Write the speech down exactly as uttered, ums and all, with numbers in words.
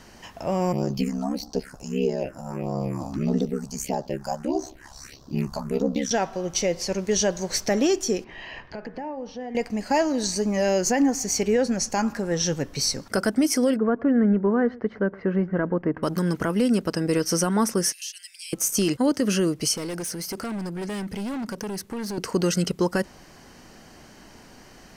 девяностых и нулевых десятых годов, как бы рубежа, получается, рубежа двух столетий, когда уже Олег Михайлович занялся серьезно станковой живописью. Как отметила Ольга Ватулина, не бывает, что человек всю жизнь работает в одном направлении, потом берется за масло и совершенно меняет стиль. А вот и в живописи Олега Савостюка мы наблюдаем приемы, которые используют художники-плакатисты.